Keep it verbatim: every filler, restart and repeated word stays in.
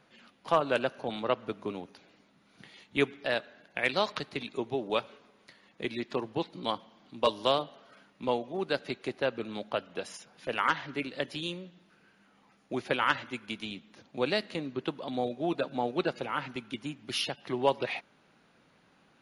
قال لكم رب الجنود. يبقى علاقة الأبوة اللي تربطنا بالله موجودة في الكتاب المقدس في العهد القديم وفي العهد الجديد، ولكن بتبقى موجودة موجودة في العهد الجديد بالشكل واضح.